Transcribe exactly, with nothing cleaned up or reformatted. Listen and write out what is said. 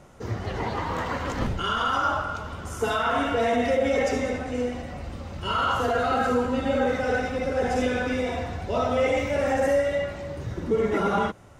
आप साड़ी पहन के भी अच्छी लगती है, आप सलवार सूट में भी अमृता जी की तरह अच्छी लगती है, और मेरी तरह से